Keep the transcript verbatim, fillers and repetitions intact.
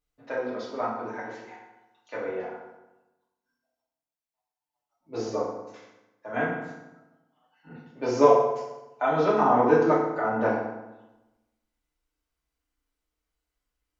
أنت اللي مسؤول عن كل حاجة فيها كبياع. بالضبط. تمام؟ بالضبط. أمازون عرضت لك عندها.